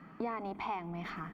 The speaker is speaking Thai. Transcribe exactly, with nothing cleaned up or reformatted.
ยานี้แพงไหมคะ